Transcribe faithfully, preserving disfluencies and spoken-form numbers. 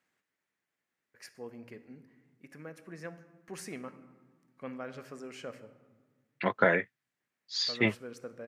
Exploding Kitten, e tu metes, por exemplo, por cima, quando vais a fazer o shuffle. Ok. Estás Sim. a perceber a estratégia?